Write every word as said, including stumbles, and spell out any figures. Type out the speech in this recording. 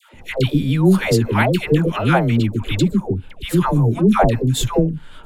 at det i E U-kredse meget kendte online-mediepolitiker ligefrem har udpeget en person,